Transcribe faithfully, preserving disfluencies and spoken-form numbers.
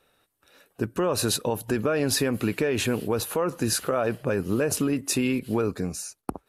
The process of deviancy amplification was first described by Leslie T. Wilkins.